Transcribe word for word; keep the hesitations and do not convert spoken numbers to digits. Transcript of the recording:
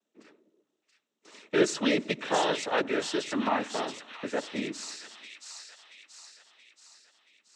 It's sweet because our dear sister Martha is at peace.